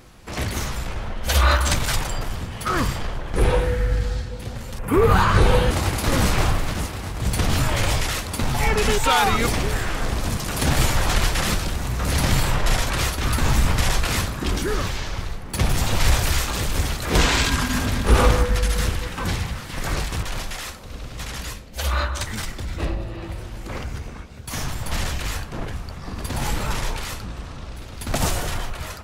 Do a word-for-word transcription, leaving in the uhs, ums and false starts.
Enemy side of you.